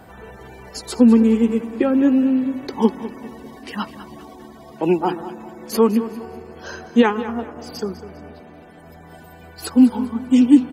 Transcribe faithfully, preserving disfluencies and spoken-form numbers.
소문이 뼈는 더 펴. 엄마 손은 야손 소문이